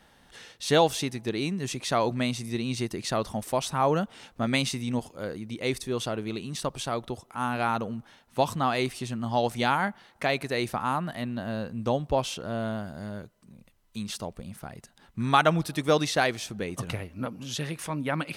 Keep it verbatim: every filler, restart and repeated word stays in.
Zelf zit ik erin, dus ik zou ook mensen die erin zitten, ik zou het gewoon vasthouden. Maar mensen die nog, uh, die eventueel zouden willen instappen, zou ik toch aanraden om, wacht nou eventjes een half jaar, kijk het even aan en uh, dan pas uh, uh, instappen in feite. Maar dan moeten natuurlijk wel die cijfers verbeteren. Oké, okay, nou zeg ik van, ja, maar ik,